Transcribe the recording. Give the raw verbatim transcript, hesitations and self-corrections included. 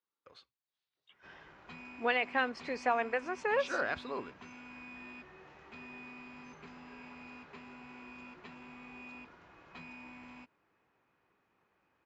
When it comes to selling businesses? Sure, absolutely.